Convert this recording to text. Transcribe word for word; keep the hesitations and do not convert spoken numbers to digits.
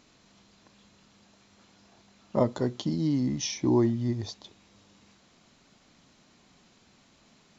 а какие еще есть